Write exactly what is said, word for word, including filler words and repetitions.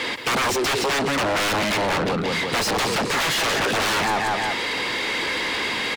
It is different from a man and a woman. There's a different pressure that we have.